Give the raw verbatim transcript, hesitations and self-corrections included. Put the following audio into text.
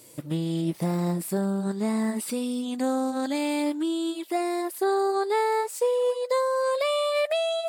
Mi fa sol la si do le mi fa sol la si do le mi